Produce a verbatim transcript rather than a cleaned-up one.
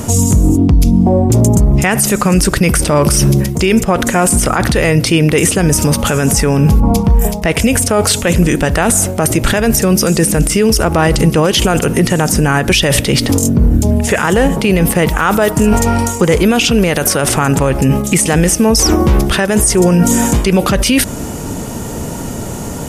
Herzlich willkommen zu Knicks Talks, dem Podcast zu aktuellen Themen der Islamismusprävention. Bei Knicks Talks sprechen wir über das, was die Präventions- und Distanzierungsarbeit in Deutschland und international beschäftigt. Für alle, die in dem Feld arbeiten oder immer schon mehr dazu erfahren wollten. Islamismus, Prävention, Demokratie.